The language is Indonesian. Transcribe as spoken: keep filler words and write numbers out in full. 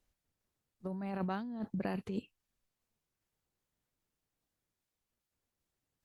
Lumer banget berarti.